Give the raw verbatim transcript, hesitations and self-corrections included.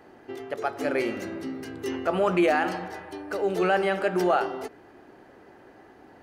cepat kering. Kemudian keunggulan yang kedua,